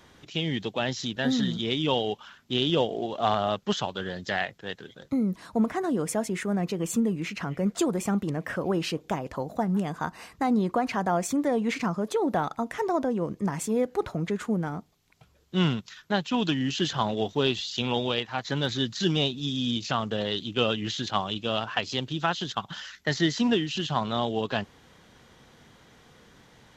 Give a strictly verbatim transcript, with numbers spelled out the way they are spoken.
天宇的关系，但是也有、嗯、也有呃不少的人在，对对对。嗯，我们看到有消息说呢，这个新的鱼市场跟旧的相比呢，可谓是改头换面哈。那你观察到新的鱼市场和旧的啊、呃，看到的有哪些不同之处呢？嗯，那旧的鱼市场我会形容为它真的是字面意义上的一个鱼市场，一个海鲜批发市场。但是新的鱼市场呢，我感